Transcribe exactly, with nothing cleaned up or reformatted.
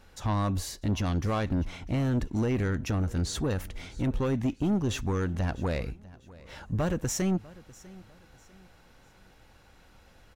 Hobbes and John Dryden, and later Jonathan Swift, employed the English word that way. But at the same